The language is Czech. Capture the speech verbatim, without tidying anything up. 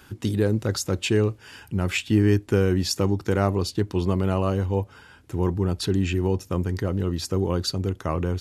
týden, tak stačil navštívit výstavu, která vlastně poznamenala jeho tvorbu na celý život. Tam tenkrát měl výstavu Alexander Calder